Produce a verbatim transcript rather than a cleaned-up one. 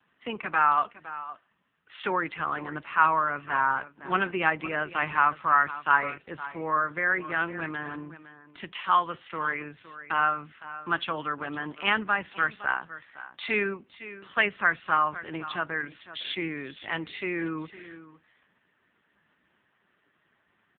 think about storytelling and the power of that, one of the ideas I have for our site is for very young women to tell the stories of much older women and vice versa, to place ourselves in each other's shoes and to